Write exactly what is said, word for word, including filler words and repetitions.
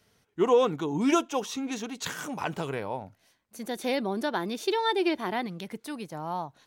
요런 그 의료 쪽 신기술이 참 많다 그래요. 진짜 제일 먼저 많이 실용화되길 바라는 게 그쪽이죠.